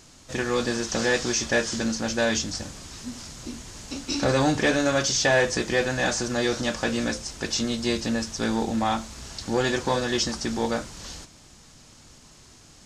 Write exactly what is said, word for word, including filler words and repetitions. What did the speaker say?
Природа заставляет его считать себя наслаждающимся. Когда ум преданного очищается и преданный осознает необходимость подчинить деятельность своего ума воле Верховной Личности Бога,